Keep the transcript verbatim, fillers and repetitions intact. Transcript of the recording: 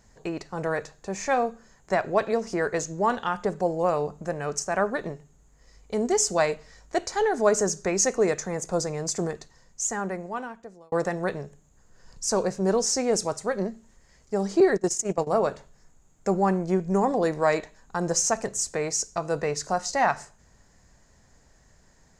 eight under it to show that what you'll hear is one octave below the notes that are written. In this way, the tenor voice is basically a transposing instrument, sounding one octave lower than written. So if middle C is what's written, you'll hear the C below it, the one you'd normally write on the second space of the bass clef staff.